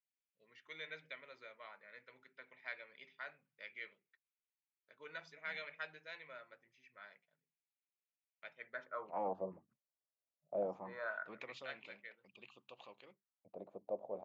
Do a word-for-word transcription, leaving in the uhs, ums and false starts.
ومش كل الناس بتعملها زي بعض، يعني أنت ممكن تاكل حاجة من إيد حد تعجبك، تاكل نفس الحاجة إمم. من حد تاني ما ما تمشيش معاك يعني، ما تحبهاش أوي، أيوه فاهمك، أيوه أصل فاهمك. هي طب أنت مش مثلًا أنت أكلة كده. أنت ليك في الطبخ أو كده؟ أنت ليك في الطبخ وال